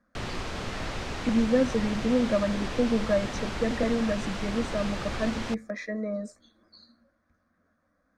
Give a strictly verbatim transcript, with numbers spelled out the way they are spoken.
Ibibazo biri guhungabanya ubukungu bwa Ethiopia bwari bumaze igihe buzamuka kandi bwifashe neza.